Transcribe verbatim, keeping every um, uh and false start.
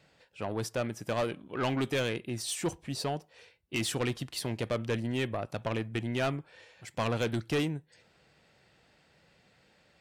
genre West Ham, et cetera. L'Angleterre est, est surpuissante, et sur l'équipe qui sont capables d'aligner, bah t'as parlé de Bellingham, je parlerai de Kane.